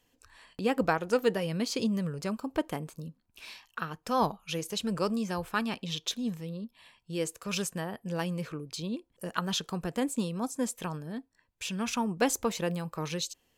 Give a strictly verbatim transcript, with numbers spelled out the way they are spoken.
Jak bardzo wydajemy się innym ludziom kompetentni. A to, że jesteśmy godni zaufania i życzliwi, jest korzystne dla innych ludzi, a nasze kompetencje i mocne strony przynoszą bezpośrednią korzyść